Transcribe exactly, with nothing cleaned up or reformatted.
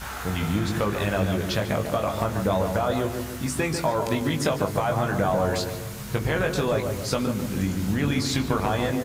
When you use code N L U at checkout, about a one hundred dollar value. These things are, they retail for five hundred dollars. Compare that to like some of the really super high-end